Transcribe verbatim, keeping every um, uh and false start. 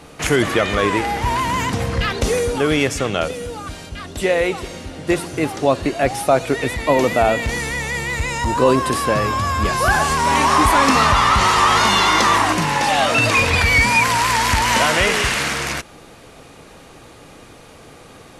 Truth, young lady. Louis, yes or no? Jade, this is what the X Factor is all about. I'm going to say yes. Thank you so much. Danny?